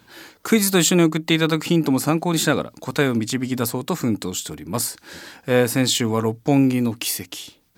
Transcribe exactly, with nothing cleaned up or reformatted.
クイズと一緒に送っていただくヒントも参考にしながら答えを導き出そうと奮闘しております。えー、先週は六本木の奇跡、